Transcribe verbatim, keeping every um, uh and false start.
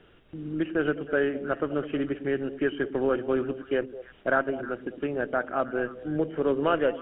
Myślę, że tutaj na pewno chcielibyśmy jeden z pierwszych powołać wojewódzkie rady inwestycyjne, tak aby móc rozmawiać